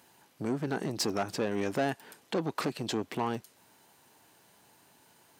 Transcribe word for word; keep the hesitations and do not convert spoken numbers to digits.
moving that into that area there, double clicking to apply,